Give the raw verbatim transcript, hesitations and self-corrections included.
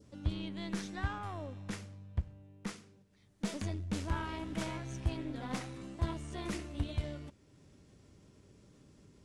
Die sind schlau. Wir sind die Weinbergskinder, das sind wir.